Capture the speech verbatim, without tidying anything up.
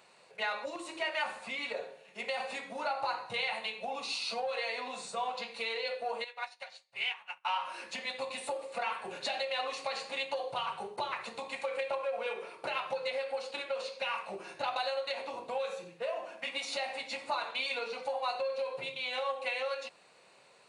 Minha música é minha filha, e minha figura paterna engula o choro e a ilusão de querer correr mais que as pernas. Ah, admito que sou fraco, já dei minha luz pra espírito opaco, pacto que foi feito ao meu eu, pra poder reconstruir meus cacos, trabalhando desde os doze. Eu me vi chefe de família, hoje formador de opinião, quem antes